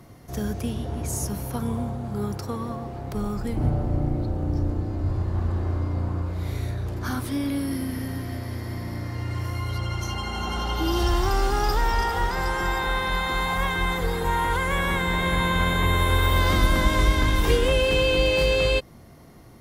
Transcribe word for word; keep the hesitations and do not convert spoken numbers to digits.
Todi så fanger dråper ut av luft.